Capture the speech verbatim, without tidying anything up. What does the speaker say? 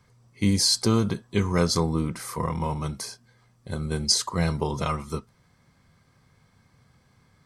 He stood irresolute for a moment, and then scrambled out of the